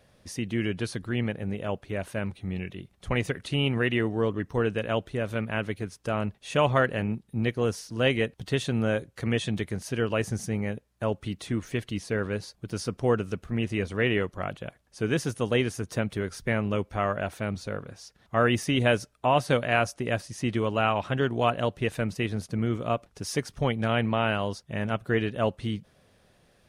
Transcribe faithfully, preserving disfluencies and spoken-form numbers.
due to disagreement in the L P F M community. twenty thirteen, Radio World reported that L P F M advocates Don Shellhart and Nicholas Leggett petitioned the commission to consider licensing an L P two fifty service with the support of the Prometheus Radio Project. So this is the latest attempt to expand low-power F M service. R E C has also asked the F C C to allow one hundred watt L P F M stations to move up to six point nine miles and upgraded L P